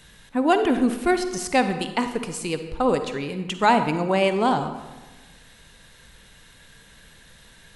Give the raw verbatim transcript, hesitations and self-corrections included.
I wonder who first discovered the efficacy of poetry in driving away love.